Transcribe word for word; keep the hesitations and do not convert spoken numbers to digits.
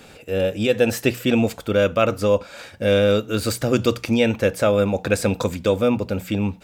jeden z tych filmów, które bardzo zostały dotknięte całym okresem covidowym, bo ten film